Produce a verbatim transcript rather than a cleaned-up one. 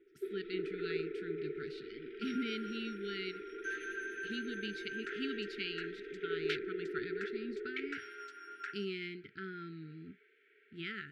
slip into a true depression, and then he would he would be cha- he, he would be changed by it, probably forever changed by it, and um yeah,